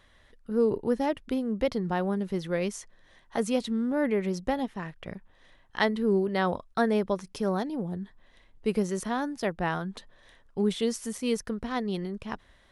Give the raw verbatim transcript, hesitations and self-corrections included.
who, without being bitten by one of his race, has yet murdered his benefactor, and who, now unable to kill anyone, because his hands are bound, wishes to see his companion in cap.